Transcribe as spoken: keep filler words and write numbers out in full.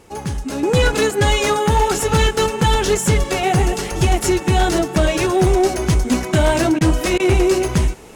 Но не признаюсь в этом даже себе. Я тебя напою нектаром любви.